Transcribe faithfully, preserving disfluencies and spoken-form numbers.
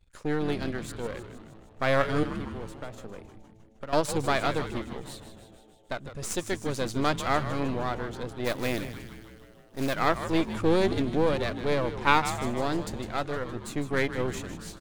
clearly understood, by our own people especially, but also by other peoples, that the Pacific was as much our home waters as the Atlantic, and that our fleet could and would at will pass from one to the other of the two great oceans.